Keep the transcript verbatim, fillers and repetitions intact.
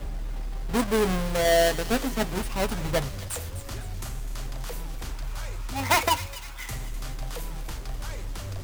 بيبي البطاطس هتعيش حياتك بجد.